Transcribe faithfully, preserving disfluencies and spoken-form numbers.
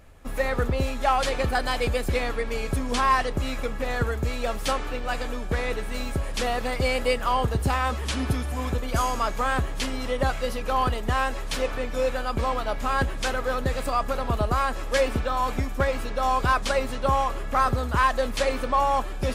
Fair me, y'all niggas are not even scaring me. Too high to be comparing me. I'm something like a new rare disease, never ending on the time. You too smooth to be on my grind. Beat it up, this shit going at nine. Sipping good and I'm blowing a pine. Met a real nigga so I put him on the line. Raise the dog, you praise the dog, I blaze the dog. Problems I done face them all. This